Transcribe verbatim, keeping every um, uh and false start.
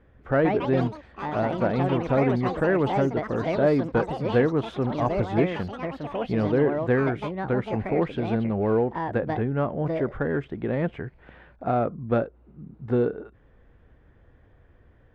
pray, but then uh, the angel told him, your prayer was heard the first day, but there was some opposition. You know, there there's there's some forces in the world that do not want your prayers to get answered. Uh, but the